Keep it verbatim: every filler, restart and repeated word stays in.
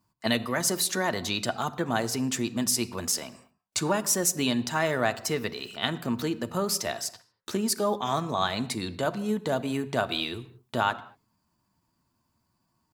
an aggressive strategy to optimizing treatment sequencing. To access the entire activity and complete the post-test, please go online to w w w dot